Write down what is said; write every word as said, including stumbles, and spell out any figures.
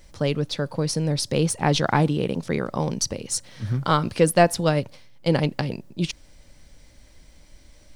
played with turquoise in their space as you're ideating for your own space. Mm-hmm. Um, because that's what, and I, I, you